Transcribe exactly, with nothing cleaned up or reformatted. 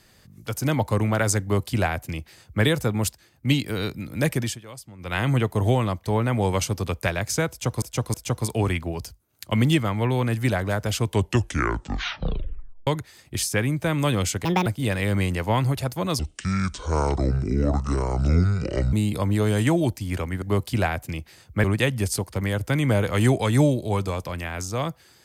tehát nem akarunk már ezekből kilátni. Mert érted, most mi, neked is, hogy azt mondanám, hogy akkor holnaptól nem olvashatod a Telexet, csak az, csak az, csak az Origót. Ami nyilvánvalóan egy világlátásától tökéletes. És szerintem nagyon sok embernek ilyen élménye van, hogy hát van az a két-három orgánum, ami, ami olyan jót ír, amiből kilátni. Mert úgy egyet szoktam érteni, mert a jó, a jó oldalt anyázza,